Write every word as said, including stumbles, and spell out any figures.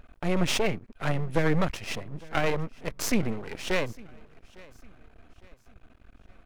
I am ashamed. I am very much ashamed. I am exceedingly ashamed.